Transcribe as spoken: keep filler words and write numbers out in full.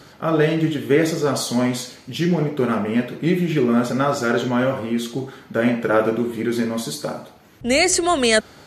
além de diversas ações de monitoramento e vigilância nas áreas de maior risco da entrada do vírus em nosso estado. Nesse momento,